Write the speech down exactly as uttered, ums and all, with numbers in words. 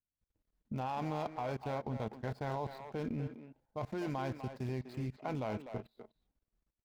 Name, Alter und Adresse herauszufinden, war für die meisten Detektive ein Leichtes.